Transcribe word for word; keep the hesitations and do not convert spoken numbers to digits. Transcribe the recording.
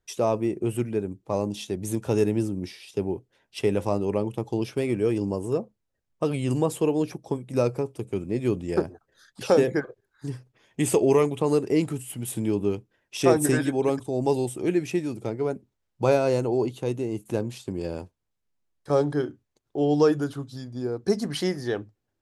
İşte abi özür dilerim falan, işte bizim kaderimizmiş işte bu şeyle falan. Orangutan konuşmaya geliyor Yılmaz'la. Abi Yılmaz sonra bana çok komik bir lakap takıyordu. Ne diyordu ya? İşte Kanka, işte orangutanların en kötüsü müsün diyordu. İşte kanka senin gibi Recep, orangutan olmaz olsun. Öyle bir şey diyordu kanka. Ben bayağı yani o hikayede etkilenmiştim ya. kanka o olay da çok iyiydi ya. Peki bir şey diyeceğim.